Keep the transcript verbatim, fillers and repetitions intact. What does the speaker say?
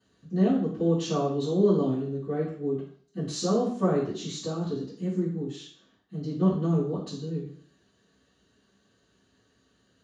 Now the poor child was all alone in the great wood, and so afraid that she started at every bush and did not know what to do.